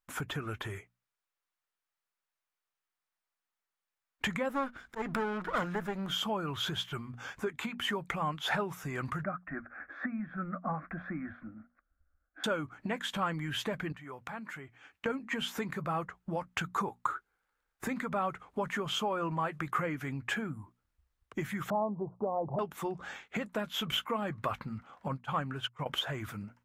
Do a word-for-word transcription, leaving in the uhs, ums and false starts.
fertility. Together they build a living soil system that keeps your plants healthy and productive season after season. So, next time you step into your pantry, don't just think about what to cook. Think about what your soil might be craving too. If you found this guide helpful, hit that subscribe button on Timeless Crops Haven.